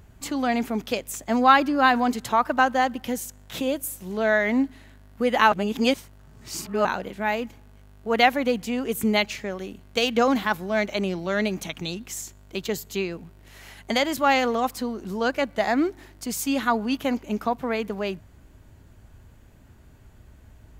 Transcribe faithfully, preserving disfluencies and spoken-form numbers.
to learning from kids. And why do I want to talk about that? Because kids learn without making it about it, right? Whatever they do, it's naturally. They don't have learned any learning techniques. They just do. And that is why I love to look at them to see how we can incorporate the way